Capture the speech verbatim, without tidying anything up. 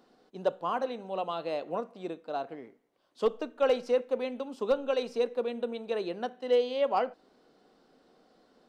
இந்த பாடலின் மூலமாக உணர்த்தியிருக்கிறார்கள். சொத்துக்களை சேர்க்க வேண்டும், சுகங்களை சேர்க்க வேண்டும் என்கிற எண்ணத்திலேயே வாழ்